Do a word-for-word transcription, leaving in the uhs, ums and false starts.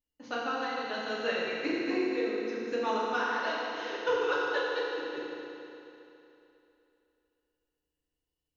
Safanás dessa série, entendeu? Tipo, você fala, para!